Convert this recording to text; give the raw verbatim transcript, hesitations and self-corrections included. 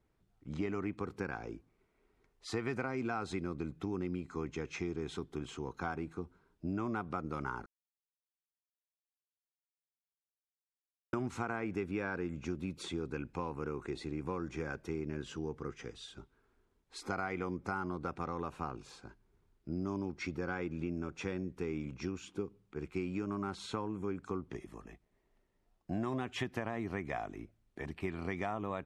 glielo riporterai. Se vedrai l'asino del tuo nemico giacere sotto il suo carico, non abbandonarlo. Non farai deviare il giudizio del povero che si rivolge a te nel suo processo. Starai lontano da parola falsa. Non ucciderai l'innocente e il giusto, perché io non assolvo il colpevole. Non accetterai regali, perché il regalo